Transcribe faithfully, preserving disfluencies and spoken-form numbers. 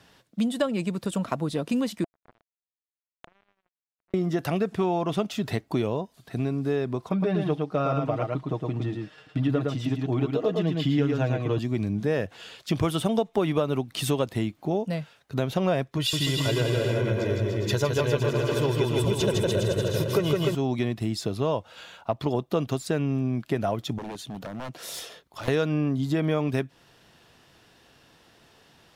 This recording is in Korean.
민주당 얘기부터 좀 가보죠. 김근식 교수. 이제 당대표로 선출이 됐고요. 됐는데 뭐 컨벤션 효과는 말할 것도 없고 이제 민주당 지지율이 오히려 떨어지는 기현상이 벌어지고 있는데 지금 벌써 선거법 위반으로 기소가 돼 있고 네. 그다음에 성남에프씨 관련해서 제삼자 수건이 기소 의견이 돼 있어서 앞으로 어떤 더 센 게 나올지 모르겠습니다만 과연 이재명 대표